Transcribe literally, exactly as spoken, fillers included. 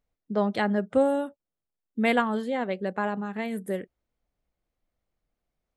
Donc à ne pas mélanger avec le palmarès de